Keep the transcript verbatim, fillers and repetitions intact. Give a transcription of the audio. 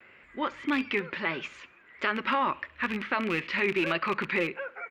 What's my good place? Down the park, having fun with Toby, my cockapoo.